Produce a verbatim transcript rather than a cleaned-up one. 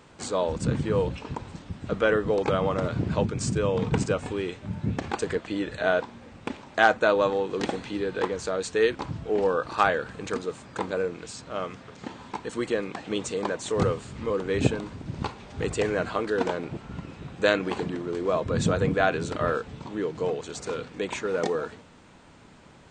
results. I feel a better goal that I want to help instill is definitely to compete at at that level that we competed against Iowa State or higher in terms of competitiveness. Um, if we can maintain that sort of motivation, maintain that hunger, then then we can do really well. But so I think that is our real goal, just to make sure that we're